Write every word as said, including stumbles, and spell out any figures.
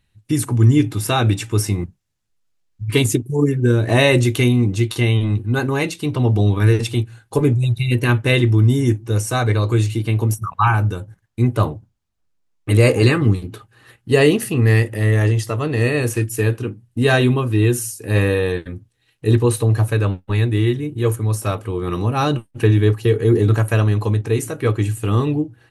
físico bonito, sabe? Tipo assim, de quem se cuida, é de quem, de quem, não é, não é de quem toma banho, mas é de quem come bem, quem tem a pele bonita, sabe? Aquela coisa de que quem come salada. Então, ele é, ele é muito. E aí, enfim, né? é, a gente tava nessa, etcétera. E aí, uma vez, é, ele postou um café da manhã dele e eu fui mostrar pro meu namorado, pra ele ver, porque eu- ele no café da manhã come três tapiocas de frango.